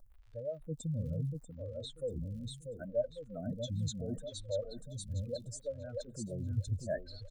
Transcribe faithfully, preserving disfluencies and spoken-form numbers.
Day after tomorrow, tomorrow's full, and at midnight you must go to the spot, you must get the stone out of the wall into the text.